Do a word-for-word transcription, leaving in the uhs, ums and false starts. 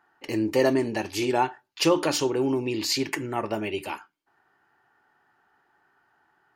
Enterament d'argila, xoca sobre un humil circ nord-americà.